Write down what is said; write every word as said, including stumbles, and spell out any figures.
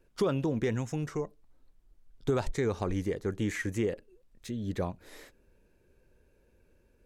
转动变成风车，对吧？这个好理解，就是第十届这一章。